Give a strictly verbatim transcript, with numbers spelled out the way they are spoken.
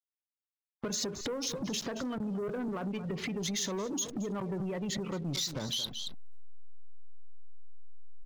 Per sectors destaquen la millora en l'àmbit de fires i salons i en el de diaris i revistes.